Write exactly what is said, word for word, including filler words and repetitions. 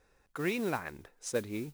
"Greenland," said he.